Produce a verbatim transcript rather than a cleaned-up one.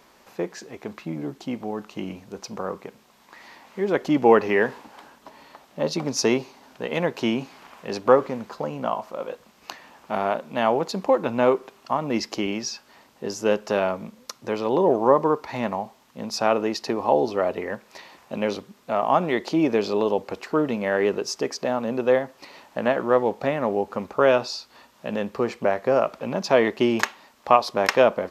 fix a computer keyboard key that's broken. Here's our keyboard here. As you can see, the enter key is broken clean off of it. Uh, now what's important to note on these keys is that um, there's a little rubber panel inside of these two holes right here, and there's uh, on your key there's a little protruding area that sticks down into there, and that rubber panel will compress and then push back up, and that's how your key pops back up after